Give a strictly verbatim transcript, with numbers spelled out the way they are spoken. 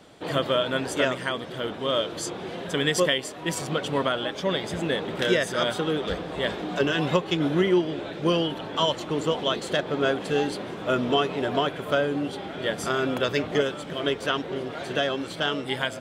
cover and understanding yeah. how the code works. So in this well, case, this is much more about electronics, isn't it? Because, yes, uh, absolutely. Yeah, and, and hooking real-world articles up like stepper motors and mic, you know, microphones. Yes. And I think Gert's got an example today on the stand. He has.